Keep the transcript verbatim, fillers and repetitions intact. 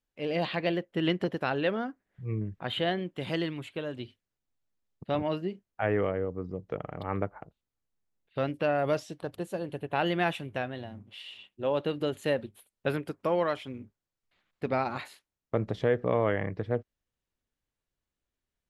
ايه الحاجة اللي, اللي انت تتعلمها امم عشان تحل المشكلة دي. فاهم قصدي؟ ايوه ايوه بالظبط، عندك حق. فانت بس انت بتسأل انت تتعلم ايه عشان تعملها، مش اللي هو تفضل ثابت، لازم تتطور عشان تبقى احسن. فانت شايف اه يعني انت شايف